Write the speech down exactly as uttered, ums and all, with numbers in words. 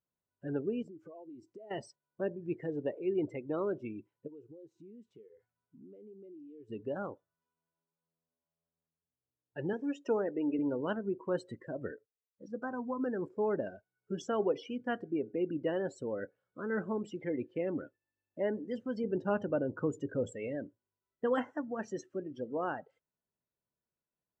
And the reason for all these deaths might be because of the alien technology that was once used here many, many years ago. Another story I've been getting a lot of requests to cover is about a woman in Florida who saw what she thought to be a baby dinosaur on her home security camera. And this was even talked about on Coast to Coast A M. Now, I have watched this footage a lot.